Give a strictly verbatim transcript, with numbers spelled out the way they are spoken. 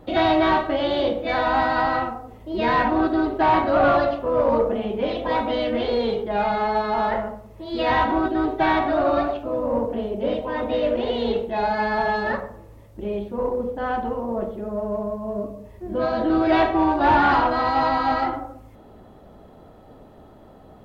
На Петя, я буду в садочку, прийди подивися. Я буду в садочку, прийди подивися. Прийшов у садочок, зозуля кувала.